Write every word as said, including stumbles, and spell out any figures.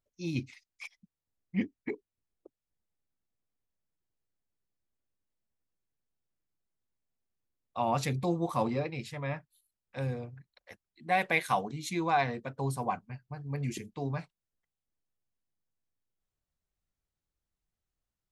อีอ๋อเชียงตูภูเขาเยอะนี่ใช่ไหมเออได้ไปเขาที่ชื่อว่าอะไรประตูสวรรค์ไหมมันมันอยู่เชียงตูไหม